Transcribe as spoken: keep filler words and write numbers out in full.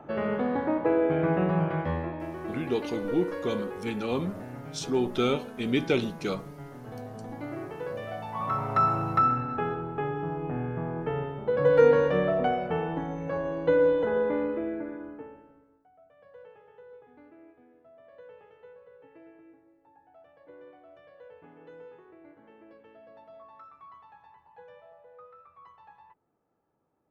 Lu d'autres groupes comme Venom, Slaughter et Metallica.